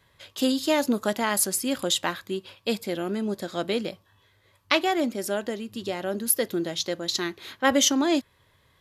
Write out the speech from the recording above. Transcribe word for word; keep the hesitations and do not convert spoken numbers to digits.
که یکی از نکات اساسی خوشبختی احترام متقابله. اگر انتظار دارید دیگران دوستتون داشته باشن و به شما